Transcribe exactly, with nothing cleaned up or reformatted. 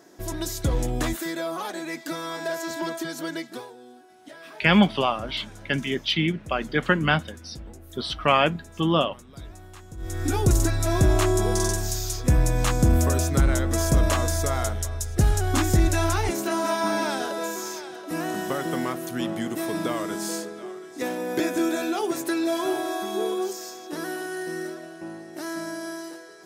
from the stove. They say the harder they come, that's as much as when they go. Camouflage can be achieved by different methods, described below. First night I ever slept outside. We see the highest highs. The birth of my three beautiful daughters. Been through the lowest of lows.